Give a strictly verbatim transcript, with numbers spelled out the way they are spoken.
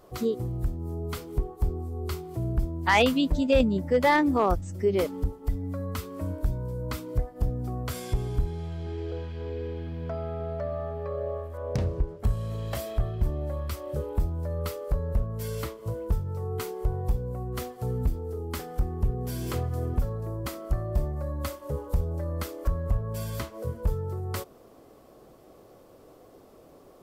き。合いびきで肉団子を作る。